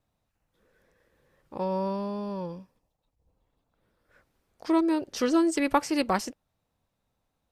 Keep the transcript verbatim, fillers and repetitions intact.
어, 그러면 줄 서는 집이 확실히 맛있,